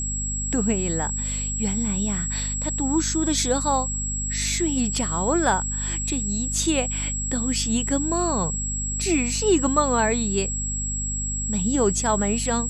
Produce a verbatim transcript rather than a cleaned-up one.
对了，原来呀，他读书的时候睡着了，这一切都是一个梦，只是一个梦而已。没有敲门声，